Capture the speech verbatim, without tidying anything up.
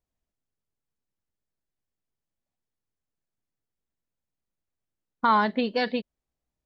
हाँ ठीक है ठीक।